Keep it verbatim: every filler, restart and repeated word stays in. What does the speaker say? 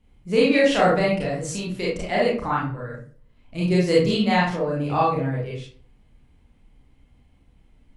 Xavier Scharwenka has seen fit to edit Kleinworth and gives a D natural in the Augener edition.